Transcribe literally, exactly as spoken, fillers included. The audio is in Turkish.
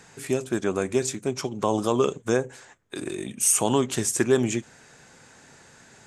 fiyat veriyorlar. Gerçekten çok dalgalı ve e, sonu kestirilemeyecek